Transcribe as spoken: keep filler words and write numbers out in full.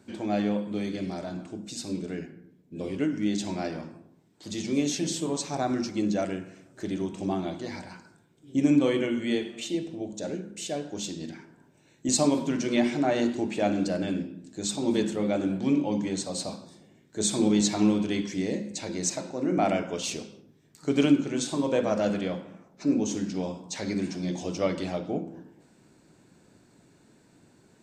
통하여 너에게 말한 도피성들을 너희를 위해 정하여 부지 중에 실수로 사람을 죽인 자를 그리로 도망하게 하라. 이는 너희를 위해 피해 보복자를 피할 곳이니라. 이 성읍들 중에 하나에 도피하는 자는 그 성읍에 들어가는 문 어귀에 서서 그 성읍의 장로들의 귀에 자기의 사건을 말할 것이요, 그들은 그를 성읍에 받아들여 한 곳을 주어 자기들 중에 거주하게 하고